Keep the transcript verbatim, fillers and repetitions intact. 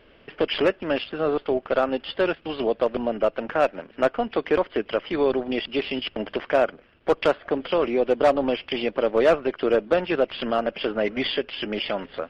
dwudziestotrzyletni mężczyzna został ukarany czterystudzłotowym mandatem karnym. Na konto kierowcy trafiło również dziesięć punktów karnych. Podczas kontroli odebrano mężczyźnie prawo jazdy, które będzie zatrzymane przez najbliższe trzy miesiące.